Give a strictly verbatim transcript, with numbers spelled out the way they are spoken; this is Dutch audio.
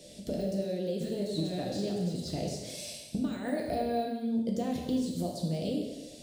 de levensreis. Uh, levensreis. Maar um, daar is wat mee.